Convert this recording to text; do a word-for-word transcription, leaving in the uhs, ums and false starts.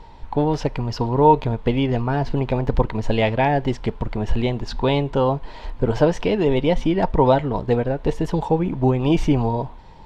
cosa que me sobró, que me pedí de más únicamente porque me salía gratis, que porque me salía en descuento. Pero ¿sabes qué? Deberías ir a probarlo. De verdad, este es un hobby buenísimo.